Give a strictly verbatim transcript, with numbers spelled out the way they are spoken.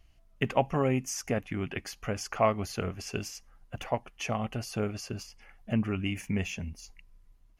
It operates scheduled express cargo services, ad hoc charter services and relief missions.